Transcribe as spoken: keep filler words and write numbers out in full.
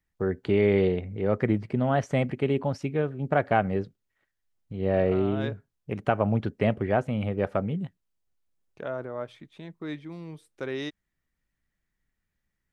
porque eu acredito que não é sempre que ele consiga vir pra cá mesmo. E Ah, aí, é- ele tava há muito tempo já sem rever a família? cara, eu acho que tinha coisa de uns três.